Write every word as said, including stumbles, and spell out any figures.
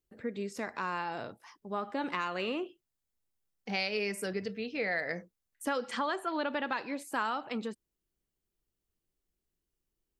producer of Welcome, Allie. Hey, so good to be here. So tell us a little bit about yourself and just